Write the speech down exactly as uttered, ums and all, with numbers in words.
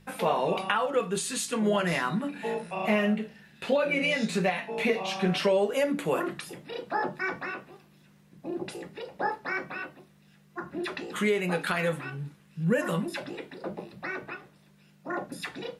F O out of the System one M and plug it into that pitch control input, creating a kind of rhythm.